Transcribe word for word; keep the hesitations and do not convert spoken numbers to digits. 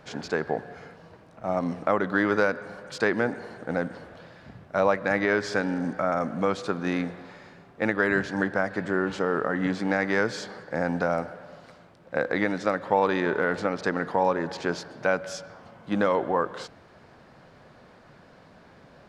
staple. Um, I would agree with that statement, and I, I like Nagios, and uh, most of the integrators and repackagers are, are using Nagios. And uh, again, it's not a quality, or it's not a statement of quality. It's just that's, you know, it works.